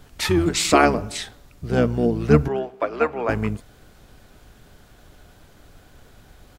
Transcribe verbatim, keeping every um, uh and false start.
to silence the more liberal, by liberal I mean